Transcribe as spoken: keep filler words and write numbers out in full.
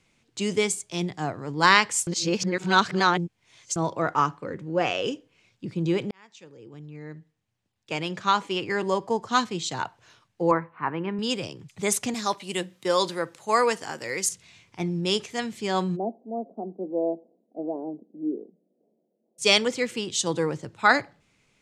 Do this in a relaxed or awkward way. You can do it naturally when you're getting coffee at your local coffee shop or having a meeting. This can help you to build rapport with others and make them feel much more comfortable around you. Stand with your feet shoulder width apart.